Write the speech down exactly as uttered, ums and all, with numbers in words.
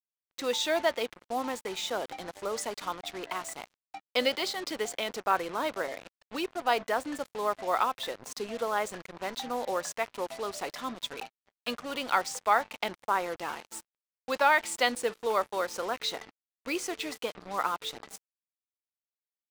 to assure that they perform as they should in a flow cytometry assay. In addition to this antibody library, we provide dozens of fluorophore options to utilize in conventional or spectral flow cytometry, including our Spark and Fire dyes. With our extensive fluorophore selection, researchers get more options,